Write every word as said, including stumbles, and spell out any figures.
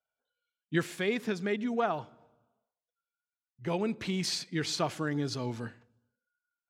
Your faith has made you well. Go in peace, your suffering is over.